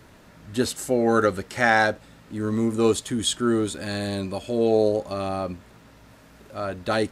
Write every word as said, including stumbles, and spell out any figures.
just forward of the cab. You remove those two screws and the whole um, uh, dike